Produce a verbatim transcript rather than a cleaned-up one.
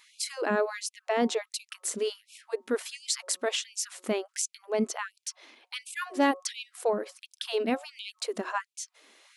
two hours the badger took its leave, with profuse expressions of thanks, and went out, and from that time forth it came every night to the hut.